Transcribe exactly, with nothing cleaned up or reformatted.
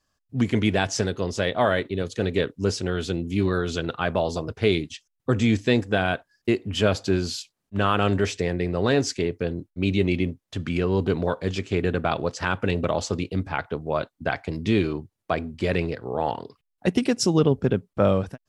we can be that cynical and say, all right, you know, it's going to get listeners and viewers and eyeballs on the page? Or do you think that it just is not understanding the landscape and media needing to be a little bit more educated about what's happening, but also the impact of what that can do by getting it wrong? I think it's a little bit of both.